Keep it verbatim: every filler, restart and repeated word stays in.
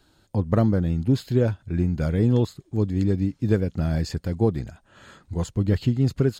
Odbrambena industrija Linda Reynolds во две тысячи деветнаесета година. Gospođa Higgins